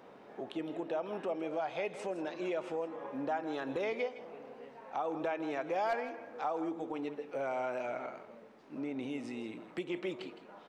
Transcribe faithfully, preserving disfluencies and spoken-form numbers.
Ukimkuta mtu amevaa headphone na earphone ndani ya ndege au ndani ya gari au yuko kwenye uh, nini hizi pikipiki